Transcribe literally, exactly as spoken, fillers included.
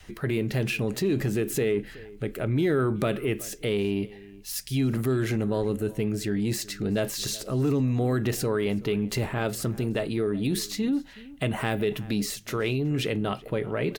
pretty intentional too, because it's a like a mirror, but it's a skewed version of all of the things you're used to, and that's just a little more disorienting to have something that you're used to and have it be strange and not quite right.